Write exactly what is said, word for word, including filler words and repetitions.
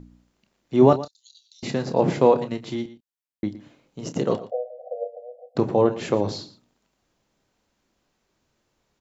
We want nations offshore energy instead of to foreign shores.